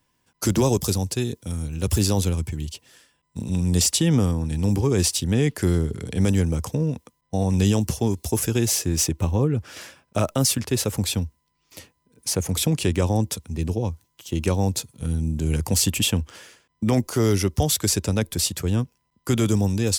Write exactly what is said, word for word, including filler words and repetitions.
que doit représenter euh, la présidence de la République. On estime, on est nombreux à estimer que Emmanuel Macron, en ayant pro- proféré ces, ces paroles, a insulté sa fonction. Sa fonction qui est garante des droits, qui est garante euh, de la Constitution. Donc euh, je pense que c'est un acte citoyen que de demander à,